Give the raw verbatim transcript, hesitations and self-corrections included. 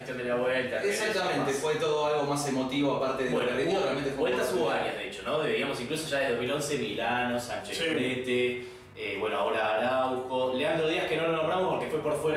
de la vuelta. Exactamente, fue todo algo más emotivo aparte de bueno, lo que venía, realmente fue vueltas hubo varias de hecho, ¿no? Digamos incluso ya desde dos mil once Milano, Sánchez Prete, sí. eh, bueno ahora Araujo, Leandro Díaz que no lo nombramos porque fue por fuera